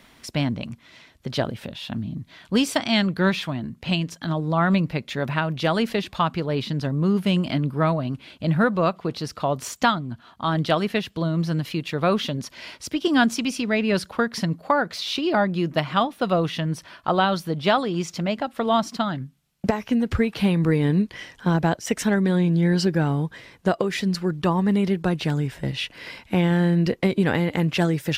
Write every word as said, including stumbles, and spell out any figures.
expanding the jellyfish. I mean, Lisa Ann Gershwin paints an alarming picture of how jellyfish populations are moving and growing in her book, which is called Stung, on jellyfish blooms and the future of oceans. Speaking on C B C Radio's Quirks and Quarks, she argued the health of oceans allows the jellies to make up for lost time. Back in the Precambrian, uh, about six hundred million years ago, the oceans were dominated by jellyfish, and you know, and, and jellyfish